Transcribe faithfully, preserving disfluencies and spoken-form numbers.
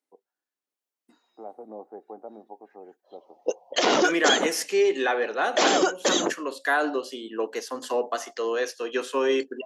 plazo, no sé, cuéntame un poco sobre este plato. Mira, es que la verdad, a mí me gustan mucho los caldos y lo que son sopas y todo esto. Yo soy